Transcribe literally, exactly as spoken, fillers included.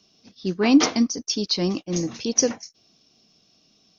He went into teaching in the Peterborough